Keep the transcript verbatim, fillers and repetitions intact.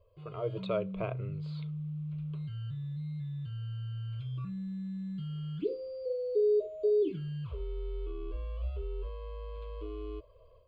different overtone patterns.